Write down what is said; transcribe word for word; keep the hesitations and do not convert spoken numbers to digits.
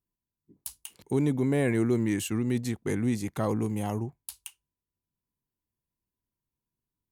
Onígun mẹ́rin olómi èsúrú méjì pẹ̀lú èjìká olómi aró.